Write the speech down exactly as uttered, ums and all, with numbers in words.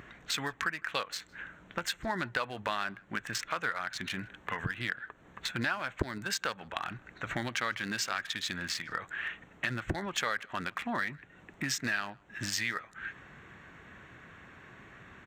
So we're pretty close. Let's form a double bond with this other oxygen over here. So now I've formed this double bond. The formal charge on this oxygen is zero, and the formal charge on the chlorine is now zero.